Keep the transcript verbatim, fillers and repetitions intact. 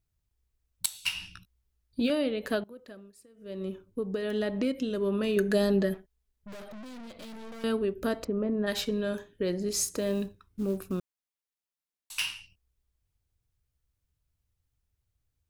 Yoweri Kaguta Museveni obedo ladit lobo me Uganda. Dok bende en loyo wi party me National Resistance Movement.